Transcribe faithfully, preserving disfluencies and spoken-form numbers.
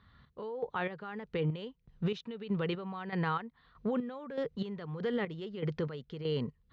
ஓ அழகான பெண்ணே, விஷ்ணுவின் வடிவமான நான் உன்னோடு இந்த முதல் அடியை எடுத்து வைக்கிறேன்.